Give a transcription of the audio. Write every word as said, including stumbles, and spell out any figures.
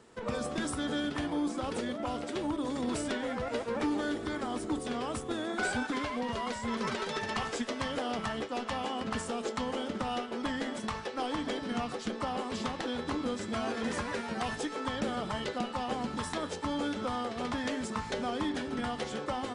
Este sevenim uzați în bacciurusi, Dumel că nascuți astăzi sunt imurazi. Acicnera hai tagan, pisați comentalis, Naile mi-accepta șapte durăsnalis. Acicnera hai tagan, pisați comentalis, Naile mi-accepta